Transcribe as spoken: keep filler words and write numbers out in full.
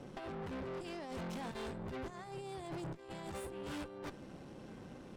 Here I come, I get everything I see.